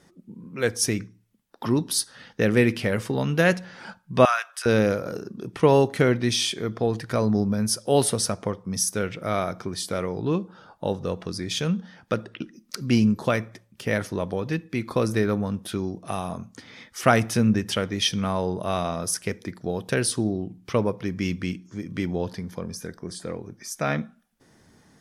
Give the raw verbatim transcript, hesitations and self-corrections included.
let's say, groups. They're very careful on that. But uh, pro-Kurdish uh, political movements also support Mister Uh, Kılıçdaroğlu of the opposition, but being quite careful about it because they don't want to um, frighten the traditional uh, skeptic voters who will probably be, be, be voting for Mister Kılıçdaroğlu this time.